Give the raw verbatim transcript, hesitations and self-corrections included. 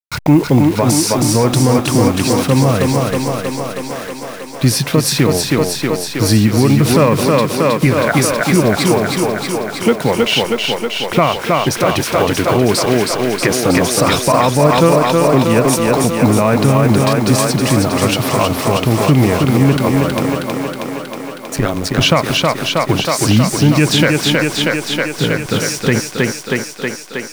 Und was sollte man tunlichst vermeiden? Die Situation. Sie wurden befördert. Ihre erste Führungsrolle. Glückwunsch. Klar, ist da die Freude groß. Gestern noch Sachbearbeiter und jetzt Gruppenleiter mit disziplinarischer Verantwortung für mehrere Mitarbeiter. Sie haben es geschafft. Und Sie sind jetzt Chef. Das denkt, denkt, denkt, denkt, denkt.